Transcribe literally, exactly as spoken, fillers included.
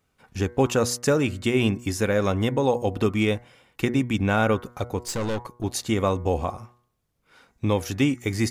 že počas celých dejín Izraela nebolo obdobie, kedy by národ ako celok uctieval Boha. No vždy existoval